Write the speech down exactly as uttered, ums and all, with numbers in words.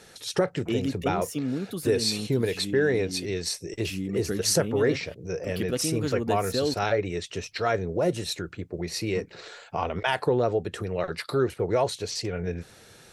destructive things about this human experience de, is is, is the separation, Game, né? and it seems like modern Cell... society is just driving wedges through people. We see it on a macro level between large groups, but we also just see it on an